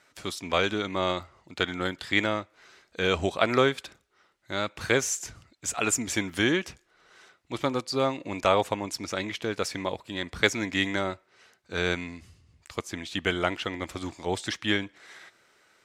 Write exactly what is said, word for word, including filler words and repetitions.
Fürstenwalde immer unter den neuen Trainer äh, hoch anläuft, ja, presst, ist alles ein bisschen wild, muss man dazu sagen. Und darauf haben wir uns ein bisschen eingestellt, dass wir mal auch gegen einen pressenden Gegner ähm, trotzdem nicht die Bälle langschlagen und dann versuchen rauszuspielen.